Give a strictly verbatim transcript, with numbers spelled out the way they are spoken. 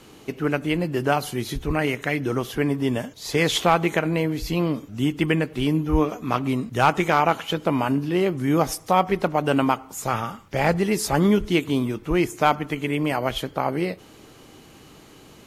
ඒත් වෙලා තියෙන්නේ දෙදාස් විසිතුනයි එකයි දොළොස් වෙනි දින ශ්‍රේෂ්ඨාධිකරණයේ විසින් දී තිබෙන තීන්දුව මගින් ජාතික ආරක්ෂිත මණ්ඩලය ව්‍යවස්ථාපිත පදනමක් සහ පැහැදිලි සංයුතියකින් යුතුව ස්ථාපිත කිරීමේ අවශ්‍යතාවය